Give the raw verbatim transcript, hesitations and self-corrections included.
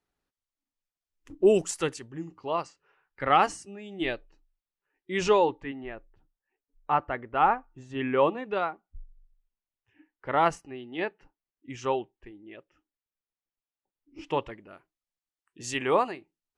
О, кстати, блин, класс. Красный нет. И желтый нет. А тогда зеленый да. Красный нет и желтый нет. Что тогда? Зеленый?